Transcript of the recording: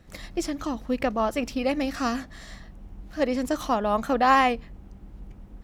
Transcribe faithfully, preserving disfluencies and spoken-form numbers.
ดิฉันขอคุยกับบอสอีกทีได้ไหมคะเผื่อดิฉันจะขอร้องเขาได้